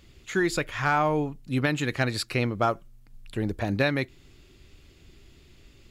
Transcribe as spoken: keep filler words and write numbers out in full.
Curious, like how you mentioned it kind of just came about during the pandemic.